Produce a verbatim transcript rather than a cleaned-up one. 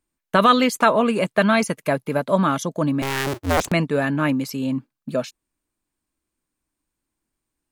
Tavallista oli, että naiset käyttivät omaa sukunimeään myös mentyään naimisiin, jos